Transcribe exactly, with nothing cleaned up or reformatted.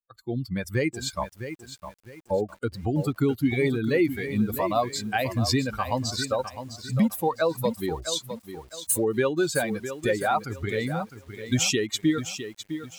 komt met wetenschap. Ook het bonte culturele leven in de vanouds eigenzinnige Hansestad biedt voor elk wat wils. Voorbeelden zijn het Theater Bremen, de Shakespeare,